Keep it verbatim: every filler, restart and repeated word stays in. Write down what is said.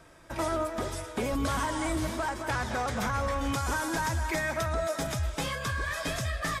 ये मालिन बता दो भाव महला के हो।